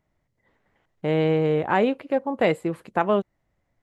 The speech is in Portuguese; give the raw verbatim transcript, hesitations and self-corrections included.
É, aí o que que acontece? Eu estava